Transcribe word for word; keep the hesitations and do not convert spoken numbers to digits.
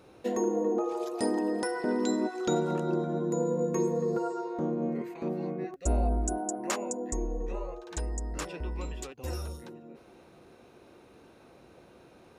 favor, me dope, dope, dope. Noite do Gomes vai dope.